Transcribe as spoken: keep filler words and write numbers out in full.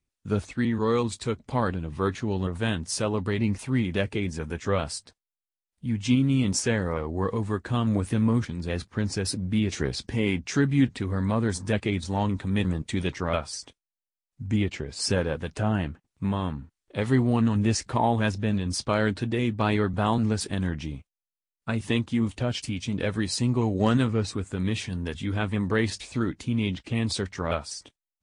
The three royals took part in a virtual event celebrating three decades of the trust. Eugenie and Sarah were overcome with emotions as Princess Beatrice paid tribute to her mother's decades-long commitment to the trust. Beatrice said at the time, "Mom, everyone on this call has been inspired today by your boundless energy. I think you've touched each and every single one of us with the mission that you have embraced through Teenage Cancer Trust.